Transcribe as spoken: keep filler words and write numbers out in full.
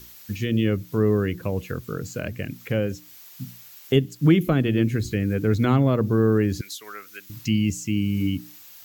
Virginia brewery culture for a second, because it's we find it interesting that there's not a lot of breweries in sort of the D C